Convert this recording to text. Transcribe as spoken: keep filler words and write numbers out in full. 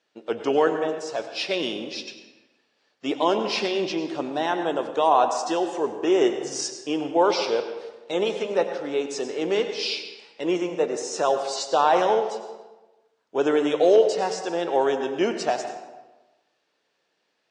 Adornments have changed. The unchanging commandment of God still forbids in worship anything that creates an image, anything that is self-styled, whether in the Old Testament or in the New Testament.